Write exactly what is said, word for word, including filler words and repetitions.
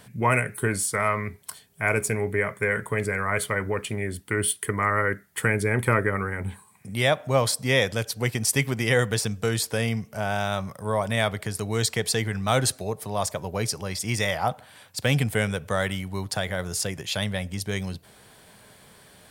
Why not? Because um, Adderton will be up there at Queensland Raceway watching his Boost Camaro Trans Am car going around. Yep. Well, yeah, let's we can stick with the Erebus and Boost theme um, right now, because the worst kept secret in motorsport for the last couple of weeks at least is out. It's been confirmed that Brodie will take over the seat that Shane Van Gisbergen was